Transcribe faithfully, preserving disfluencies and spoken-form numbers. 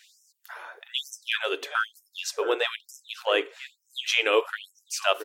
I know the term, but when they would use like Eugene Okrug and stuff,